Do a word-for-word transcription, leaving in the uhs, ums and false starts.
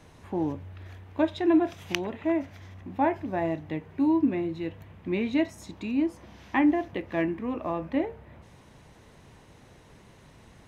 Four. Question number four है what were the two major major cities under the control of the